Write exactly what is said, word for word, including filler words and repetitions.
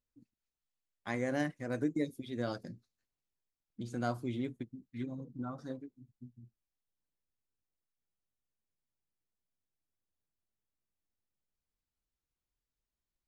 Aí era, era doideira fugir dela, cara. A gente tentava fugir, fugir, fugir, mas no final sempre.